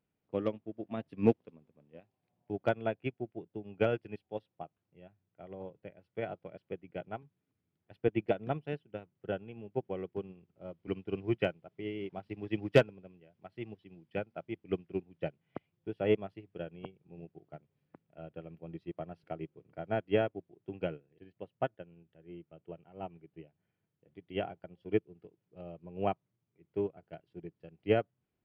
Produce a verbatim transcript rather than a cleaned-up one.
golong pupuk majemuk teman-teman ya, bukan lagi pupuk tunggal jenis fosfat ya. Kalau T S P atau S P tiga puluh enam, S P tiga puluh enam saya sudah berani mupuk walaupun uh, belum turun hujan, tapi masih musim hujan teman-teman ya, masih musim hujan tapi belum turun hujan, itu saya masih berani memupukkan uh, dalam kondisi panas sekalipun, karena dia pupuk tunggal jenis fosfat dan dari batuan alam gitu ya. Jadi dia akan sulit untuk e, menguap, itu agak sulit, dan dia